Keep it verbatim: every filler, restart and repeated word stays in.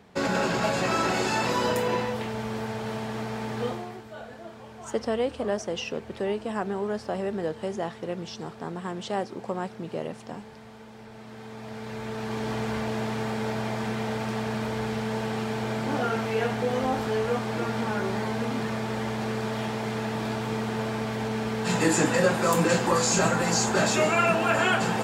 ستاره کلاسش شد، به طوری که همه او را صاحب مدادهای ذخیره میشناختند و همیشه از او کمک میگرفتند. It's an N F L Network Saturday special.